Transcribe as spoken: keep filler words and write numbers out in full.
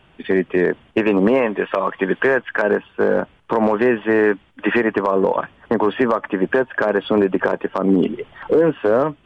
diferite evenimente sau activități care să promoveze diferite valori, inclusiv activități care sunt dedicate familiei. Însă,